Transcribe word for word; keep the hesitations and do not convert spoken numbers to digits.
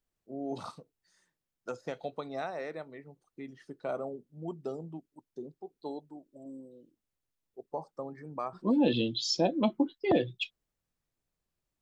o, assim, a companhia aérea mesmo, porque eles ficaram mudando o tempo todo o, o portão de embarque. Ué, gente, sério? Mas por quê? Tipo,